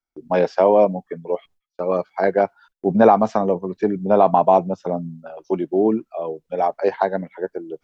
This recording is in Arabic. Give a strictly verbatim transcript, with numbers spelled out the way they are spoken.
المَيّة سوا، ممكن نروح سوا في حاجة، وبنلعب مثلًا لو في الأوتيل بنلعب مع بعض مثلًا فولي بول أو بنلعب أي حاجة من الحاجات اللي